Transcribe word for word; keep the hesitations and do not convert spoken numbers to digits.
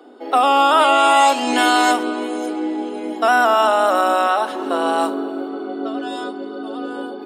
Oh no. Oh.